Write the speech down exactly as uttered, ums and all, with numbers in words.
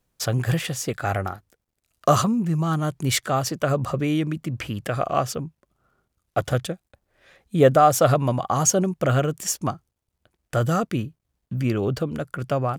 सङ्घर्षस्य कारणात् अहं विमानात् निष्कासितः भवेयम् इति भीतः आसम्, अथ च यदा सः मम आसनं प्रहरति स्म तदापि विरोधं न कृतवान्।